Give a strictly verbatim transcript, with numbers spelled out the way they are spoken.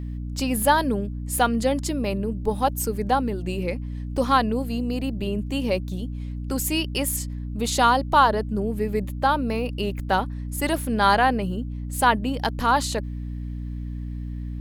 ਚੀਜ਼ਾਂ ਨੂੰ ਸਮਝਣ 'ਚ ਮੈਨੂੰ ਬਹੁਤ ਸੁਵਿਧਾ ਮਿਲਦੀ ਹੈ, ਤੁਹਾਨੂੰ ਵੀ ਮੇਰੀ ਬੇਨਤੀ ਹੈ ਕਿ ਤੁਸੀਂ ਇਸ ਵਿਸ਼ਾਲ ਭਾਰਤ ਨੂੰ ਵਿਵਿਧਤਾ ਮੇਂ ਏਕਤਾ ਸਿਰਫ਼ ਨਾਅਰਾ ਨਹੀਂ, ਸਾਡੀ ਅਥਾਹ ਸ਼ਕਤੀ